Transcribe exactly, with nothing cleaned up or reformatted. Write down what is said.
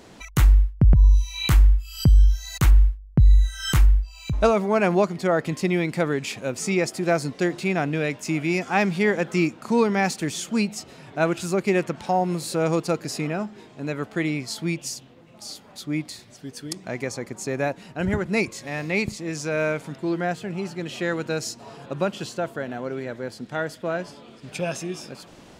Hello everyone and welcome to our continuing coverage of C E S two thousand thirteen on Newegg T V. I'm here at the Cooler Master Suites, uh, which is located at the Palms uh, Hotel Casino, and they have a pretty sweet, sweet, sweet, sweet. I guess I could say that. And I'm here with Nate, and Nate is uh, from Cooler Master, and he's going to share with us a bunch of stuff right now. What do we have? We have some power supplies, some chassis. That's